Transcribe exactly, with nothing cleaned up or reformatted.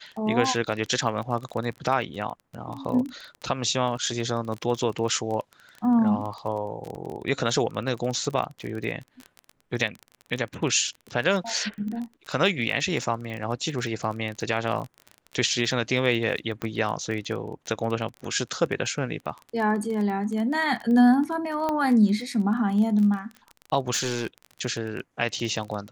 一个哦，是感觉职场文化跟国内不大一样，然后嗯他们希望实习生能多做多说，然嗯后也可能是我们那个公司吧，就有点有点有点 push，反正明白。可能语言是一方面，然后技术是一方面，再加上对实习生的定位也也不一样，所以就在工作上不是特别的顺利吧。了解了解。那能方便问问你是什么行业的吗？哦，不是，就是 I T 相关的。